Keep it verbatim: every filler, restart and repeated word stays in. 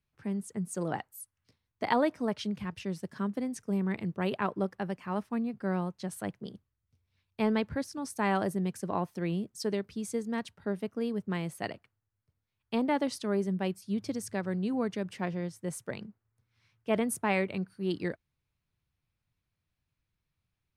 prints, and silhouettes. The L A collection captures the confidence, glamour, and bright outlook of a California girl just like me. And my personal style is a mix of all three, so their pieces match perfectly with my aesthetic. And Other Stories invites you to discover new wardrobe treasures this spring. Get inspired and create your